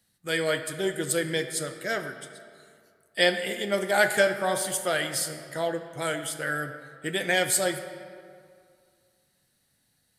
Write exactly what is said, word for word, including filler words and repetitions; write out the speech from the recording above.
they like to do because they mix up coverages. And, you know, the guy cut across his face and called it post there. He didn't have safe